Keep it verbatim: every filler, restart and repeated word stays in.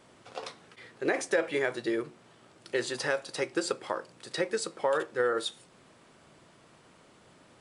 The next step you have to do is just have to take this apart. To take this apart, there's